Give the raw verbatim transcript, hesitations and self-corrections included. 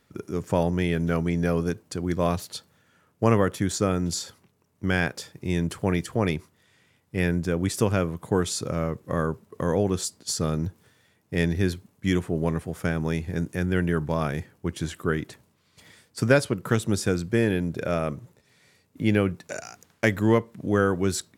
that follow me and know me know that we lost one of our two sons, Matt, in twenty twenty. And uh, we still have, of course, uh, our our oldest son and his beautiful, wonderful family, and, and they're nearby, which is great. So that's what Christmas has been. And, um, you know, I grew up where it was